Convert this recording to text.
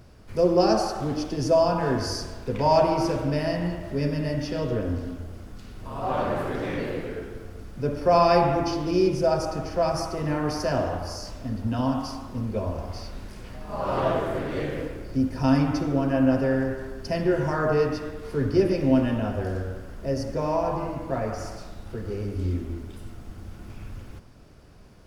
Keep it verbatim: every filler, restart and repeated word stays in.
The lust which dishonors the bodies of men, women, and children. I forgive. The pride which leads us to trust in ourselves and not in God. I forgive. Be kind to one another, tender-hearted, forgiving one another, as God in Christ forgave you.